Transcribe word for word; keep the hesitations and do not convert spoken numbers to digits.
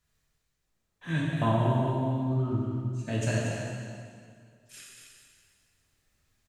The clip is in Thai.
อ๋อใช่ใช่ใช่